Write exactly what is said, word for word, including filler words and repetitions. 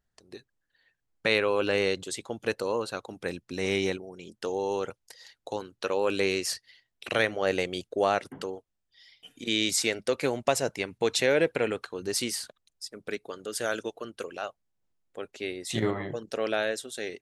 ¿entendés? Pero le- yo sí compré todo, o sea, compré el play, el monitor, controles, remodelé mi cuarto y siento que es un pasatiempo chévere, pero lo que vos decís, siempre y cuando sea algo controlado, porque si Sí, uno no obvio. controla eso, se,